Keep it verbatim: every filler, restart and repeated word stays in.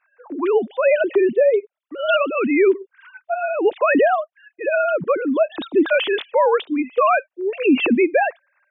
We'll play on Tuesday. I don't know, do you? Uh, we'll find out. Uh, but unless this discussion is forward, we thought we should be back